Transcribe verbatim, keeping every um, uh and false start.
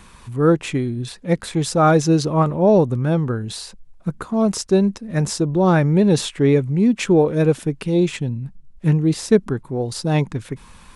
virtues, exercises on all the members a constant and sublime ministry of mutual edification and reciprocal sanctification.